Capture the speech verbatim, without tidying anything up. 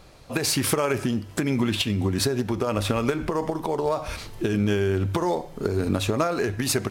Descifrar este intríngulis chingulis. Es diputada nacional del P R O por Córdoba. En el P R O eh, nacional es vicepresidente